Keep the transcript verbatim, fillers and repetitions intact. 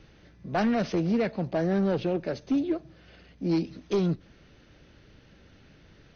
van a seguir acompañando al señor Castillo y, e